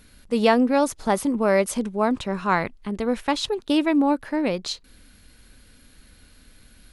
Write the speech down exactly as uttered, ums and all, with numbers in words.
The young girl's pleasant words had warmed her heart, and the refreshment gave her more courage.